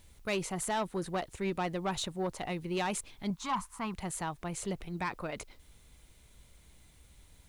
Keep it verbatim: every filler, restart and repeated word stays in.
Grace herself was wet through by the rush of water over the ice and just saved herself by slipping backward.